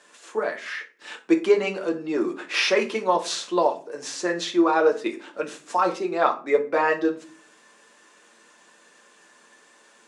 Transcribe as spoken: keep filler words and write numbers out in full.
fresh, beginning anew, shaking off sloth and sensuality and fighting out the abandoned